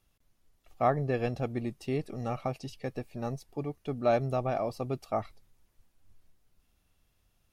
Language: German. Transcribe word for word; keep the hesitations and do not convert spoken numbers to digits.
Fragen der Rentabilität und Nachhaltigkeit der Finanzprodukte bleiben dabei außer Betracht.